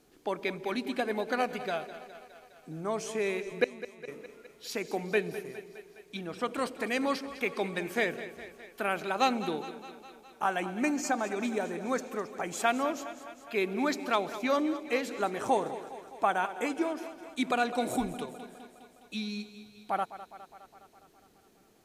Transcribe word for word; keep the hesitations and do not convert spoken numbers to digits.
porque en política democrática no se vence, se convence. Y nosotros tenemos que convencer, trasladando a la inmensa mayoría de nuestros paisanos que nuestra opción es la mejor para ellos y para el conjunto. Y para